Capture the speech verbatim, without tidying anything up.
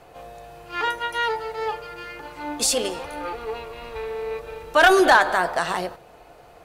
इसलिए परमदाता कहा है।